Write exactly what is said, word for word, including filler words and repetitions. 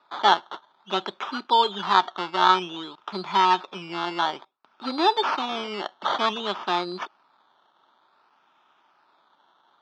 effect that the people you have around you can have in your life. You know the saying, show me your friends,